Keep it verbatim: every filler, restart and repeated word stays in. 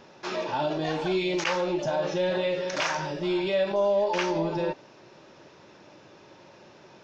همگی منتظر مهدی موعود